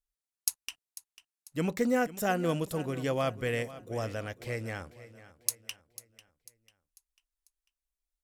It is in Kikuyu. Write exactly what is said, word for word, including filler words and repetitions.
Jomo Kenyatta ni wa mutongoria wa mbere gwathana Kenya.